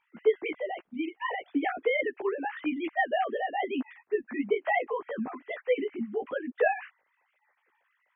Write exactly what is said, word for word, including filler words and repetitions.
Service à la, à la clientèle pour le marché Les Saveurs de la Vallée. De plus de détails concernant certains de ces nouveaux producteurs.